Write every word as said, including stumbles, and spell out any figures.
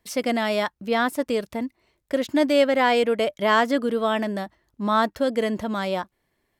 ഷകനായ വ്യാസതീർത്ഥൻ കൃഷ്ണദേവരായരുടെ രാജഗുരുവാണെന്ന് മാധ്വഗ്രന്ഥമായ